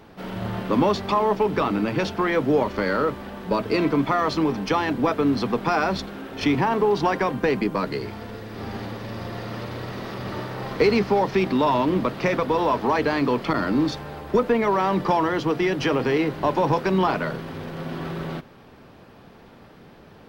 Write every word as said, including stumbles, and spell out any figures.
The most powerful gun in the history of warfare, but in comparison with giant weapons of the past, she handles like a baby buggy. eighty-four feet long, but capable of right-angle turns, whipping around corners with the agility of a hook and ladder.